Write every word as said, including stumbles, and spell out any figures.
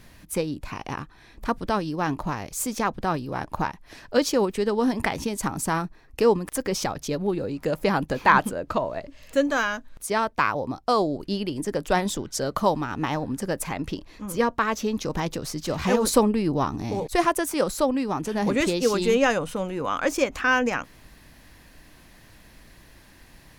这一台啊，它不到一万块，市价不到一万块，而且我觉得我很感谢厂商给我们这个小节目有一个非常的大折扣、欸、真的啊，只要打我们二五一零这个专属折扣码买我们这个产品，只要八千九百九十九，还有送滤网哎、欸，所以他这次有送滤网真的很贴心。我觉得我觉得要有送滤网，而且他两。